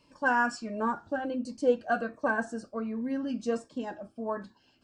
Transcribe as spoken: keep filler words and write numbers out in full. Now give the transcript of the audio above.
class, you're not planning to take other classes, or you really just can't afford